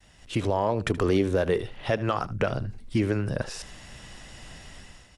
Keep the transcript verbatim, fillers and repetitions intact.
He longed to believe that it had not done even this.